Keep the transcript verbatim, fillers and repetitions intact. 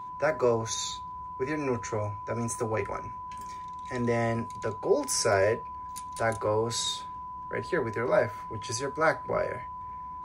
that goes with your neutral. That means the white one. And then the gold side, that goes right here with your life, which is your black wire.